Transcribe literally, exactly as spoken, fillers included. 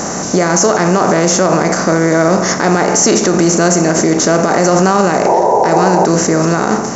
ya, so I'm not very sure of my career. I might switch to business in the future, but as of now like I want to do film lah.